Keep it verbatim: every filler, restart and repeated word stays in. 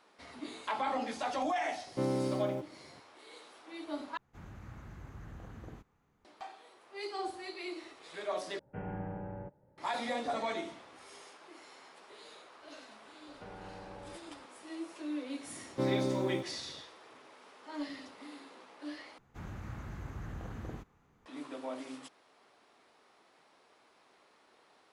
Apart from the statue, where? Somebody. Spirit of Spirit of sleeping. Spirit of sleep. How did you enter the body? Since two weeks. Since two weeks. Leave the body.